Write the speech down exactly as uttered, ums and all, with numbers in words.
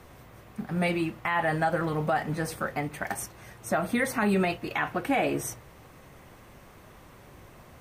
maybe add another little button just for interest. So here's how you make the appliques.